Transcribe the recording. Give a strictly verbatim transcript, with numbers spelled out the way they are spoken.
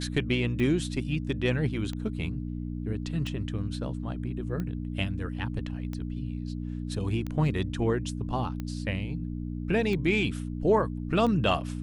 could be induced to eat the dinner he was cooking, their attention to himself might be diverted, and their appetites appeased. So he pointed towards the pots, saying, "Plenty beef, pork, plum duff."